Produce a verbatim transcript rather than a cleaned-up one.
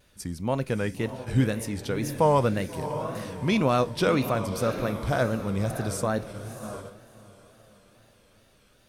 sees Monica naked, who then sees Joey's father naked. Meanwhile, Joey finds himself playing parent when he has to decide